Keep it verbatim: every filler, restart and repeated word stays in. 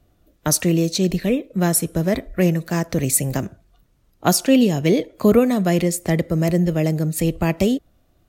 ஆஸ்திரேலிய செய்திகள் வாசிப்பவர் ரேணுகா துரைசிங்கம். ஆஸ்திரேலியாவில் கொரோனா வைரஸ் தடுப்பு மருந்து வழங்கும் செயற்பாட்டை